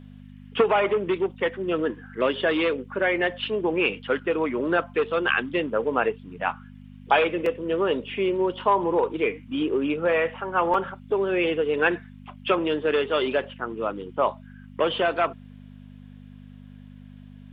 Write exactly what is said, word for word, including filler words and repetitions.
조 바이든 미국 대통령은 러시아의 우크라이나 침공이 절대로 용납돼선 안 된다고 말했습니다. 바이든 대통령은 취임 후 처음으로 일일 미 의회 상하원 합동회의에서 진행한 국정연설에서 이같이 강조하면서 러시아가